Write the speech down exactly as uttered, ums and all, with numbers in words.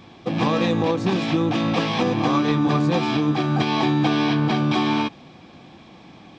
Honey Moses Blue, Honey Moses Blue.